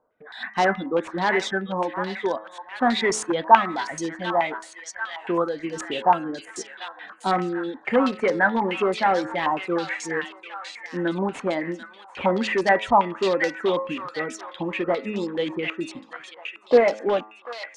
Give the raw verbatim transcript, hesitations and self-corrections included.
还有很多其他的身份和工作，算是斜杠吧，就是现在说的这个斜杠这个词。嗯，可以简单给我们介绍一下，就是你们目前同时在创作的作品和同时在运营的一些事情吗？对，我